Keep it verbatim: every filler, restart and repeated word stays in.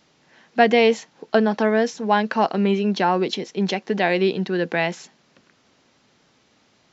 but there is A notorious one called amazing gel which is injected directly into the breast